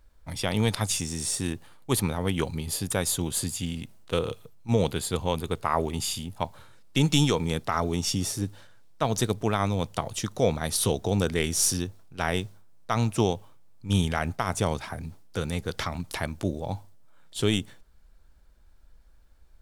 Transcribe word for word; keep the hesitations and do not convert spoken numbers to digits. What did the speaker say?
想象，因为它其实是为什么它会有名，是在十五世纪的末的时候，这个达文西，哦，鼎鼎有名的达文西是到这个布拉诺岛去购买手工的蕾丝，来当做米兰大教堂的那个弹布哦，所以